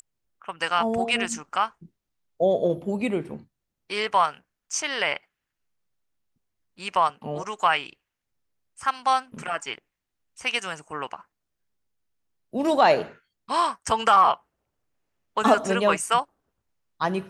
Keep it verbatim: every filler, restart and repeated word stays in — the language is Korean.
그럼 내가 보기를 어, 줄까? 어, 어, 보기를 줘. 일 번 칠레, 이 번 어, 우루과이, 삼 번 브라질. 세 개 중에서 골라봐. 우루과이. 헉, 정답. 어디서 아, 들은 거 왜냐면, 있어? 아니,